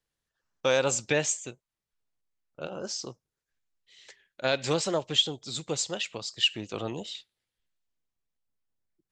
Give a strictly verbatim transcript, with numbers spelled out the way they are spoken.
War ja das Beste. Ja, ist so. Äh, du hast dann auch bestimmt Super Smash Bros. Gespielt, oder nicht?